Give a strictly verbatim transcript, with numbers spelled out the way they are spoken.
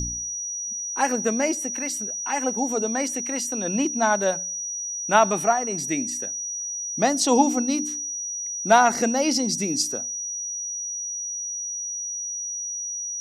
Eigenlijk, de meeste christenen, eigenlijk hoeven de meeste christenen niet naar, de, naar bevrijdingsdiensten. Mensen hoeven niet naar genezingsdiensten.